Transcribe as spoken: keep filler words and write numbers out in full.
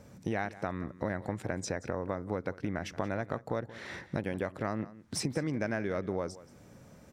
jártam olyan konferenciákra, ahol voltak klímás panelek, akkor nagyon gyakran szinte minden előadó az